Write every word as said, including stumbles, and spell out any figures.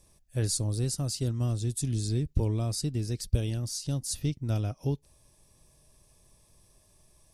Elles sont essentiellement utilisées pour lancer des expériences scientifiques dans la haute